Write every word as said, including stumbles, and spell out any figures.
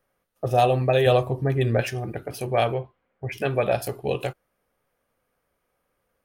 Az álombeli alakok megint besuhantak a szobába, most nem vadászok voltak.